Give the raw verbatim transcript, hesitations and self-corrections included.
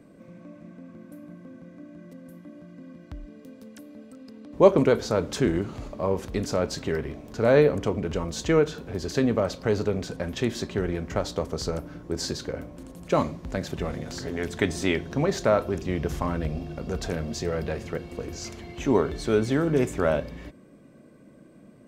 Welcome to episode two of Inside Security. Today I'm talking to John Stewart, who's a Senior Vice President and Chief Security and Trust Officer with Cisco. John, thanks for joining us. It's good to see you. Can we start with you defining the term zero-day threat, please? Sure. So a zero-day threat